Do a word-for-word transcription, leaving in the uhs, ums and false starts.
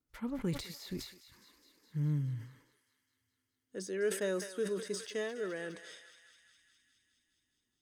Probably too sweet. Hmm. Aziraphale swiveled his chair around.